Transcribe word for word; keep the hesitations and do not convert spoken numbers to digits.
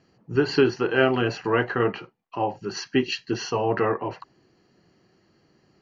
This is the earliest record of the speech disorder of